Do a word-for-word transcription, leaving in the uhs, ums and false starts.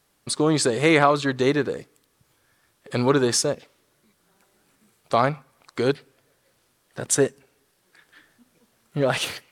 school and you say, hey, how's your day today? And what do they say? Fine, good, that's it. You're like,